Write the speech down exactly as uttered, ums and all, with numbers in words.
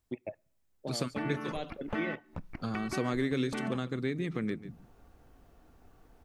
तो हाँ, सामग्री पंडित से तो बात कर ली है। हाँ, सामग्री का लिस्ट बनाकर दे दिए पंडित।